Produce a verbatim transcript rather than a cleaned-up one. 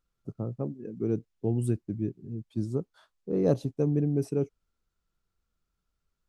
kankam. Yani böyle domuz etli bir e, pizza. E, gerçekten benim mesela